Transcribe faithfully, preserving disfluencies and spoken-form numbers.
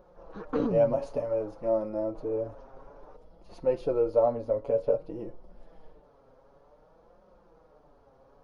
Yeah, my stamina's gone now too. Just make sure those zombies don't catch up to you.